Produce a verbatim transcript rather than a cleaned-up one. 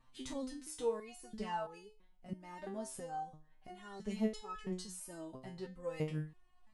She told him stories of Dowie and Mademoiselle, and how they had taught her to sew and embroider.